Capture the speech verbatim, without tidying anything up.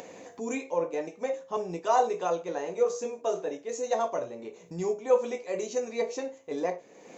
पूरी ऑर्गेनिक में हम निकाल निकाल के लाएंगे और सिंपल तरीके से यहां पढ़ लेंगे। Nucleophilic addition reaction,